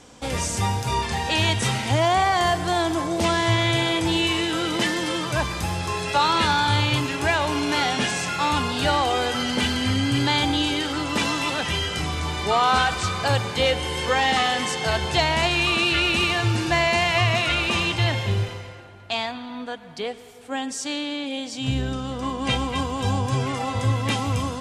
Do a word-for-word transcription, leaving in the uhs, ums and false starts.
It's heaven when you find romance on your menu. What a difference a day made, and the difference is you.